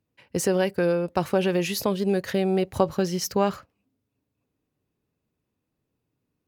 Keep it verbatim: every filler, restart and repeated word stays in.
Et c'est vrai que parfois j'avais juste envie de me créer mes propres histoires.